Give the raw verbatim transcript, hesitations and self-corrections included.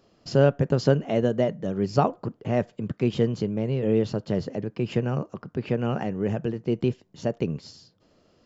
Sir Peterson added that the result could have implications in many areas such as educational, occupational and rehabilitative settings.